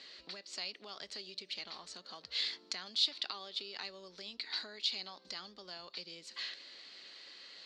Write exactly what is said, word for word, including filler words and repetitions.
website, well, it's a YouTube channel also called Downshiftology. I will link her channel down below. It is